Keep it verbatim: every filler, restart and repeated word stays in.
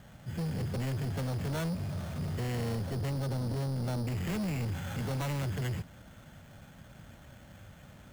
experiencia internacional, eh, que tengo también la ambición y, y tomar una selección